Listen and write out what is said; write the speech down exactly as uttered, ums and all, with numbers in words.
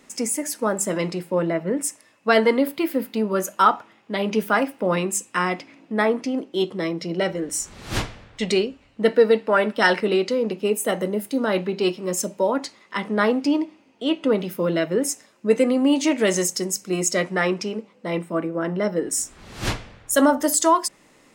sixty-six thousand one hundred seventy-four levels, while the Nifty fifty was up ninety-five points at nineteen thousand eight hundred ninety levels. Today, the pivot point calculator indicates that the Nifty might be taking a support at nineteen thousand eight hundred twenty-four levels, with an immediate resistance placed at nineteen thousand nine hundred forty-one levels. Some of the stocks